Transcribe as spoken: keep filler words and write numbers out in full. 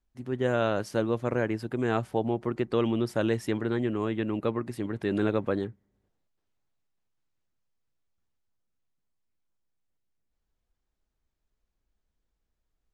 Tipo ya salgo a farrear y eso que me da FOMO porque todo el mundo sale siempre en Año Nuevo y yo nunca porque siempre estoy en la campaña.